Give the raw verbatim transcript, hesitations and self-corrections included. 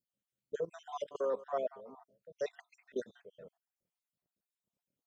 No matter a problem, they can be influenced.